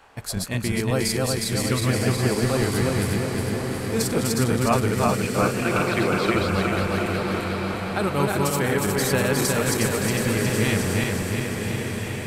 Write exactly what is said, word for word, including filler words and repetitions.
Access N B A license. This doesn't really bother me. I don't know if it's fair if it says that again.